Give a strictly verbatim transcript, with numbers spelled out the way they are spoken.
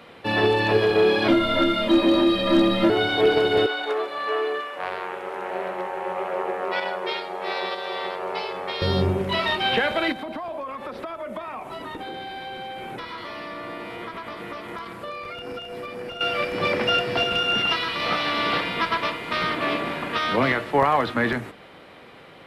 Japanese patrol boat off the starboard bow. We've only got four hours, Major.